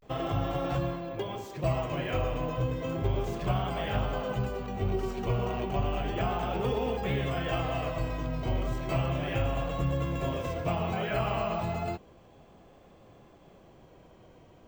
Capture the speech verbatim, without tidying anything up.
Москва моя, Москва моя, Москва моя любимая, Москва моя, Москва моя.